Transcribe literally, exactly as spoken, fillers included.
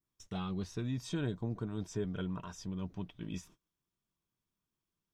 Questa, questa edizione comunque non sembra il massimo da un punto di vista